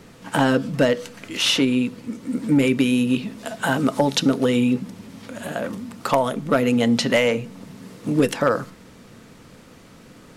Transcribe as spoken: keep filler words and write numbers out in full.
uh, but she may be um, ultimately uh, calling, writing in today with her.